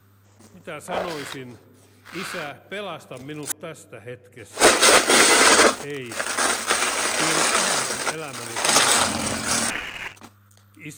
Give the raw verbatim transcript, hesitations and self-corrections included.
Mitä sanoisin? Isä, pelasta minut tästä hetkestä. Ei. Juuri tähän elämäni.